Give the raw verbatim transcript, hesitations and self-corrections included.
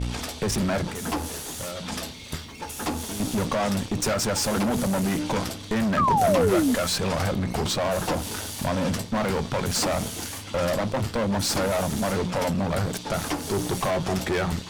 esimerkin, joka itse asiassa oli muutama viikko ennen kuin tämä hyökkäys silloin helmikuussa alkoi. Mä olin Mariupolissa raportoimassa ja Mariupol on mulle erittäin tuttu kaupunki ja